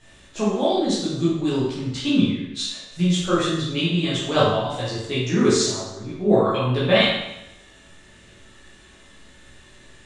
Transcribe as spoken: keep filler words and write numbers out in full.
So long as the goodwill continues, these persons may be as well off as if they drew a salary or owned a bank.